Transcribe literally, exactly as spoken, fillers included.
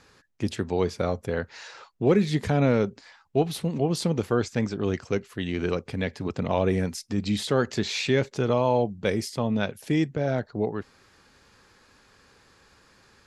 get your voice out there. What did you kind of, what was, what was some of the first things that really clicked for you that like connected with an audience? Did you start to shift at all based on that feedback? What were